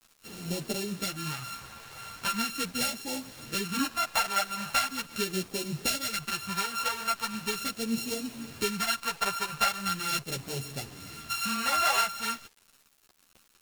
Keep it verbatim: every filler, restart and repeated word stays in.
de treinta días. En ese plazo, el grupo parlamentario que descontara la presidencia de, una comis de esa comisión tendrá que presentar una nueva propuesta. Si no lo hace,